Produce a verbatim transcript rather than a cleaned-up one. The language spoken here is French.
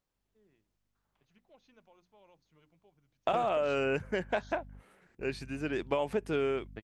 Et tu fais quoi en Chine à part le sport alors? Parce que tu me réponds pas en fait depuis tout à l'heure. Ah euh... Je suis désolé. Bah en fait, euh,